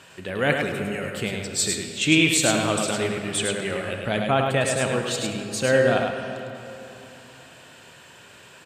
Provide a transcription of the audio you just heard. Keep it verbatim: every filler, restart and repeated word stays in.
Directly from your Kansas City Chiefs, I'm host and audio producer at the Arrowhead Pride Podcast Network, Steven Serta.